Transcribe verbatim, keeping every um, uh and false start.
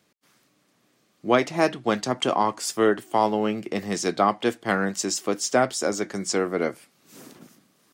Whitehead went up to Oxford following in his adoptive parents' footsteps as a Conservative.